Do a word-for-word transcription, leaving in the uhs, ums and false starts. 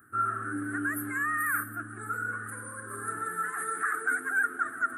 Labas na!